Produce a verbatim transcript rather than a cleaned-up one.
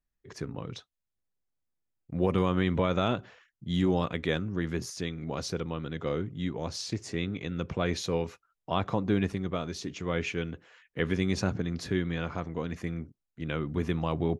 victim mode. What do I mean by that? You are, again, revisiting what I said a moment ago. You are sitting in the place of, I can't do anything about this situation. Everything is happening to me and I haven't got anything, you know, within my will